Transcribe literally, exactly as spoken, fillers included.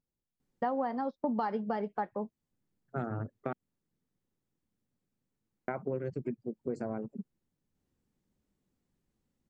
तला हुआ है ना, उसको बारीक बारीक काटो। हाँ, तो आप बोल रहे थे, बिल्कुल कोई सवाल नहीं।